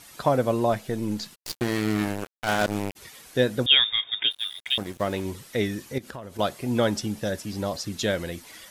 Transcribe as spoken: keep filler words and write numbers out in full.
kind of are likened to um, the the running is it kind of like in nineteen thirties Nazi Germany.